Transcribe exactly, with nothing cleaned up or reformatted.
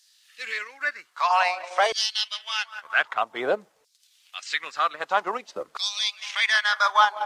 They're here already. Calling freighter number one. Well, that can't be them. Our signals hardly had time to reach them. Calling freighter number one.